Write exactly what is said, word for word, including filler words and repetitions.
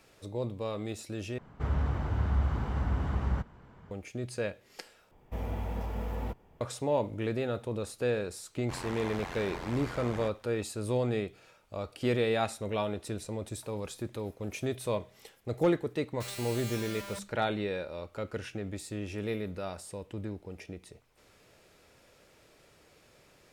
Zgodba misli že končnice. Smo, glede na to, da ste s Kingsi imeli nekaj nihanj v tej sezoni, kjer je jasno glavni cilj samo tista uvrstitev v končnico. Na koliko tekmah smo videli letos kralje, kakršni bi si želeli, da so tudi v končnici?